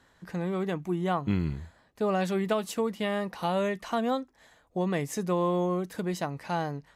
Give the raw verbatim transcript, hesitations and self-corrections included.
可能有一点不一样。嗯，对我来说一到秋天가을 타면我每次都特别想看